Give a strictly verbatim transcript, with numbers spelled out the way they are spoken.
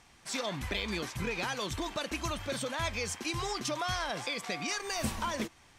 Premios, regalos, compartir con los personajes y mucho más. Este viernes al